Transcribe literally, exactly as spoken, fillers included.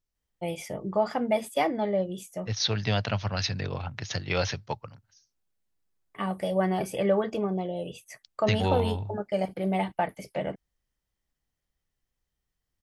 Eso. Gohan Bestia no lo he visto. Es su última transformación de Gohan que salió hace poco nomás. Ah, ok, bueno, es- lo último no lo he visto. Con mi hijo vi Tengo, como que las primeras partes, pero